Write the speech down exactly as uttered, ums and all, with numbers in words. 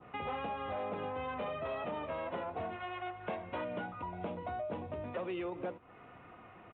कवियों का